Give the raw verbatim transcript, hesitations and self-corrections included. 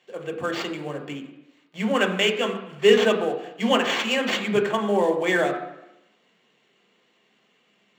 of the person you want to be. You want to make them visible. You want to see them so you become more aware of them.